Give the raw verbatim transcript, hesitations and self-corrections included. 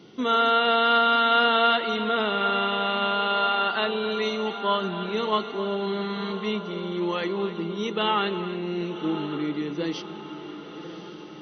ماء ماء ليطهركم به ويذهب عنكم رجز